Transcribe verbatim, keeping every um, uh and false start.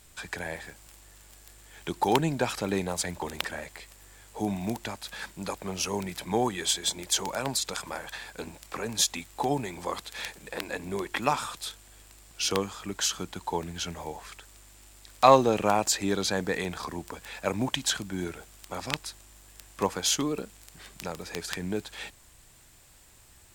krijgen. De koning dacht alleen aan zijn koninkrijk. Hoe moet dat, dat mijn zoon niet mooi is, is niet zo ernstig, maar een prins die koning wordt en, en nooit lacht. Zorgelijk schudt de koning zijn hoofd. Alle raadsheren zijn bijeengeroepen. Er moet iets gebeuren. Maar wat? Professoren? Nou, dat heeft geen nut.